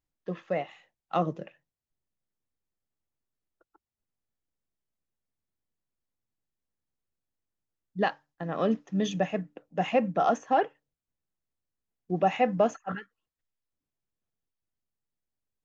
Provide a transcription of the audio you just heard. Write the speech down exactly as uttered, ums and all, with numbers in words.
تفاح اخضر. لا انا قلت مش بحب، بحب اسهر وبحب اصحى بدري.